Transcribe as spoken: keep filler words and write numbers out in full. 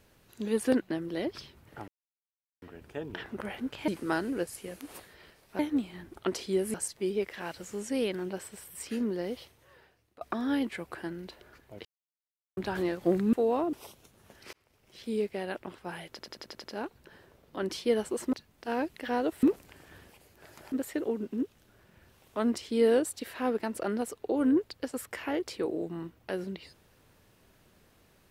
Wir sind nämlich am Grand Canyon. Am Grand Canyon sieht man ein bisschen Canyon. Und hier sieht man, was wir hier gerade so sehen. Und das ist ziemlich beeindruckend. Ich komme Daniel rum vor. Hier geht das noch weiter. Und hier, das ist mit da gerade ein bisschen unten. Und hier ist die Farbe ganz anders. Und es ist kalt hier oben. Also nicht